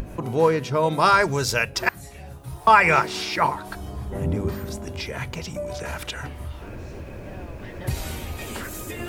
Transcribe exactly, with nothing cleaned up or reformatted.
voyage home, I was attacked by a shark. I knew it was the jacket he was after.